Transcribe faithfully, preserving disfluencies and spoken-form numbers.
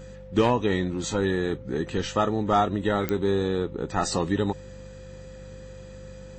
داغ این روزهای کشورمون برمیگرده به تصاویر